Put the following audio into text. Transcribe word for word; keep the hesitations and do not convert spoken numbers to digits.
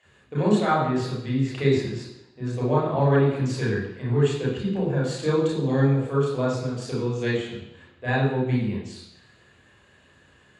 The most obvious of these cases is the one already considered, in which the people have still to learn the first lesson of civilization, that of obedience.